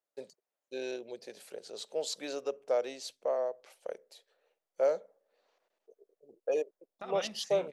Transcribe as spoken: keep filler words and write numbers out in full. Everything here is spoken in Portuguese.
Sinto que muita diferença. Se conseguires adaptar isso, pá, perfeito. Hã? É, Está nós bem, sim. gostamos.